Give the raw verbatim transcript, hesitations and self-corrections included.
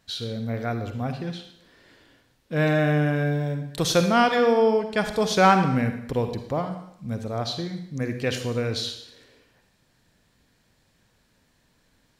σε μεγάλες μάχες. Ε, το σενάριο και αυτό σε άνιμε πρότυπα με δράση. Μερικές φορές